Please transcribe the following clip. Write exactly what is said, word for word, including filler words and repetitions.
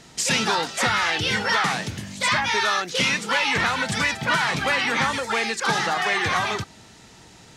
Single time you ride. Strap it on, kids. Wear your helmets with pride. Wear your helmet when it's cold out. Wear your helmet.